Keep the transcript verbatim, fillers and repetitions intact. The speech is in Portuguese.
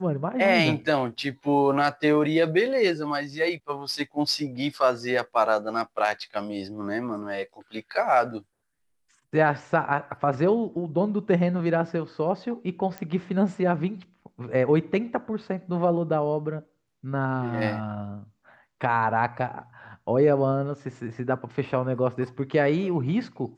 Mano, imagina. É, então, tipo, na teoria, beleza, mas e aí, pra você conseguir fazer a parada na prática mesmo, né, mano? É complicado. Você assa- fazer o, o dono do terreno virar seu sócio e conseguir financiar vinte, é, oitenta por cento do valor da obra É, na. Caraca, olha, mano, se, se se dá pra fechar um negócio desse, porque aí o risco